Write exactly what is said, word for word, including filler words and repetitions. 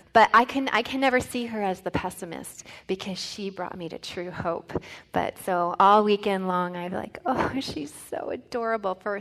But I can I can never see her as the pessimist because she brought me to true hope. But so all weekend long, I'm like, oh, she's so adorable for